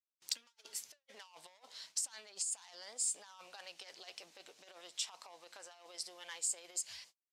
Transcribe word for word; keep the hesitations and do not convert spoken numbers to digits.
My third novel, Sunday Silence. Now I'm going to get like a big bit of a chuckle because I always do when I say this.